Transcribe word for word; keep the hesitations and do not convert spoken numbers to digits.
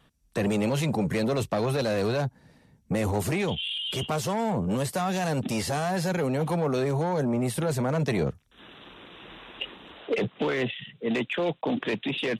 terminemos incumpliendo los pagos de la deuda, me dejó frío. ¿Qué pasó? ¿No estaba garantizada esa reunión como lo dijo el ministro la semana anterior? Eh, pues el hecho concreto y cierto